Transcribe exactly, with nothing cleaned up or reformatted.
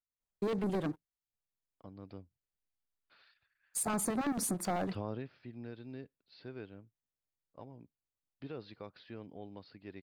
diyebilirim. Anladım. Sen sever misin tarih? Tarih filmlerini severim ama birazcık aksiyon olması